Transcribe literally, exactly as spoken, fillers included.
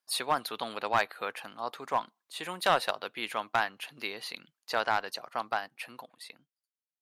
其腕足动物的外壳呈凹凸状，其中较小的臂状瓣呈蝶形，较大的角状瓣呈拱形。